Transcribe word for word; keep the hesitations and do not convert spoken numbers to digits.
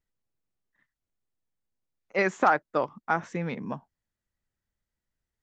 Exacto, así mismo.